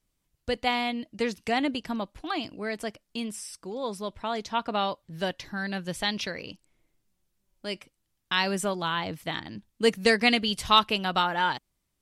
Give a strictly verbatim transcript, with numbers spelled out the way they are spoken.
But then there's going to become a point where it's like in schools, they'll probably talk about the turn of the century. Like, I was alive then. Like, they're going to be talking about us.